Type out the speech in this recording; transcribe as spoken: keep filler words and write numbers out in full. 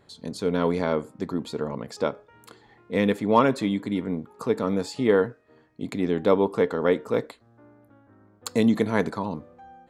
And so now we have the groups that are all mixed up. And if you wanted to, you could even click on this here. You could either double click or right click, and you can hide the column.